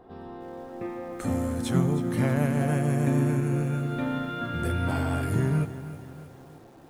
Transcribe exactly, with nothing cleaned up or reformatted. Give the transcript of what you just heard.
부족한 내 마음